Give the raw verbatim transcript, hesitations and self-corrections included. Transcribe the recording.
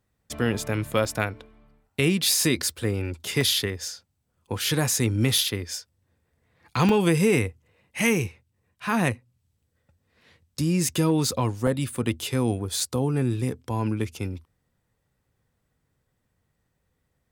Experience them firsthand. Age six playing kiss chase, or should I say miss chase. I'm over here. Hey, hi. These girls are ready for the kill with stolen lip balm looking